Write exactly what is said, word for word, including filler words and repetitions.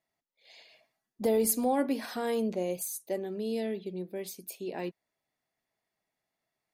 There is more behind this than a mere university ideology.